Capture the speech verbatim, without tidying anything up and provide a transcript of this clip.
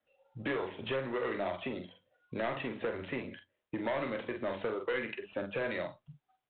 Built January nineteenth, nineteen seventeen, the monument is now celebrating its centennial.